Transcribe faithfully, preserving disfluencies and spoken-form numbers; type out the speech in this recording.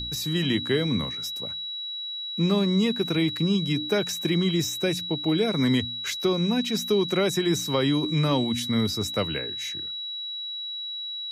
с великое множество. Но некоторые книги так стремились стать популярными, что начисто утратили свою научную составляющую.